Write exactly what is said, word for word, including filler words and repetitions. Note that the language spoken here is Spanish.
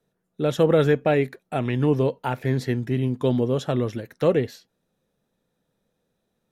Las obras de Pike a menudo hacen sentir incómodos a los lectores.